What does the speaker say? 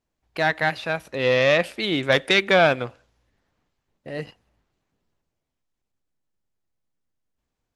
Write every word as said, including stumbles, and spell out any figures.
Que a cachaça. É, fi, vai pegando. É,